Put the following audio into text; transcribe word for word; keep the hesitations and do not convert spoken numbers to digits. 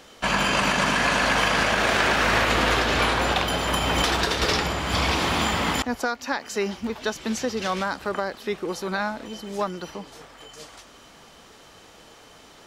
That's our taxi. We've just been sitting on that for about three quarters of an hour. It was wonderful.